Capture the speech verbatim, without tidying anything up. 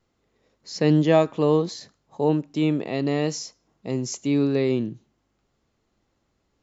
Senja Close HomeTeam N S and Still Lane